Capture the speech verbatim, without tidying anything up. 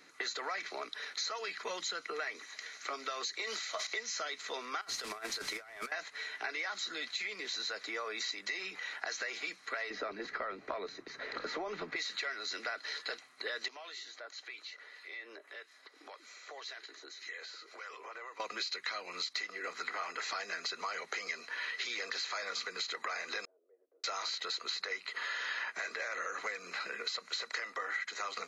is the right one. So he quotes at length from those inf- insightful masterminds at the I M F and the absolute geniuses at the O E C D as they heap praise on his current policies. It's a wonderful piece of journalism that, that uh, demolishes that speech in, uh, what, four sentences. Yes, well, whatever about Mister Cowen's tenure of the Department of Finance, in my opinion, he and his Finance Minister, Brian Lennon, disastrous mistake and error when uh, September two thousand